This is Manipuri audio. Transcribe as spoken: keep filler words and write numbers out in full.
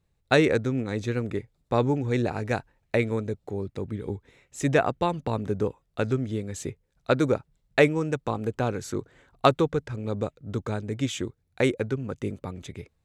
ꯑꯩ ꯑꯗꯨꯝ ꯉꯥꯏꯖꯔꯝꯒꯦ ꯄꯥꯕꯨꯡꯍꯣꯏ ꯂꯥꯛꯑꯒ ꯑꯩꯉꯣꯟꯗ ꯀꯣꯜ ꯇꯧꯕꯤꯔꯛꯎ ꯁꯤꯗ ꯑꯄꯥꯝ ꯄꯥꯝꯗꯗꯣ ꯑꯗꯨꯝ ꯌꯦꯡꯉꯁꯦ ꯑꯗꯨꯒ ꯑꯩꯉꯣꯟꯗ ꯄꯥꯝꯗ ꯇꯥꯔꯁꯨ ꯑꯇꯣꯞꯄ ꯊꯪꯅꯕ ꯗꯨꯀꯥꯟꯗꯒꯤꯁꯨ ꯑꯩ ꯑꯗꯨꯝ ꯃꯇꯦꯡ ꯄꯥꯡꯖꯒꯦ꯫